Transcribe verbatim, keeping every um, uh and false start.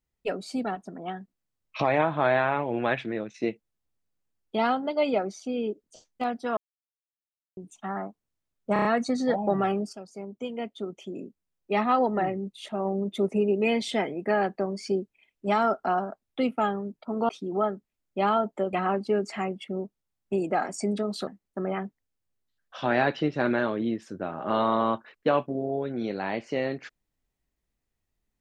游戏吧，怎么样？好呀，好呀，我们玩什么游戏？然后那个游戏叫做你猜，然后就是我哦，们首先定个主题，然后我嗯，们从主题里面选一个东西，然后呃，对方通过提问，然后得，然后就猜出你的心中所，怎么样？好呀，听起来蛮有意思的。嗯、要不你来先出